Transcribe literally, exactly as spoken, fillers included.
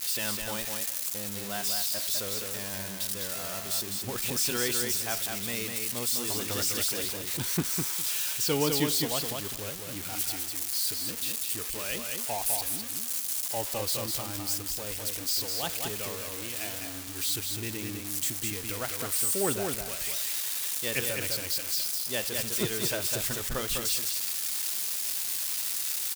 standpoint in the last episode, and there are obviously more considerations that have to be made, mostly logistically. So once you've selected your play, you have to submit your play often, although sometimes the play has been selected already and you're submitting to be a director for that play. Yeah, if that makes any sense. Yeah, different theaters have different approaches.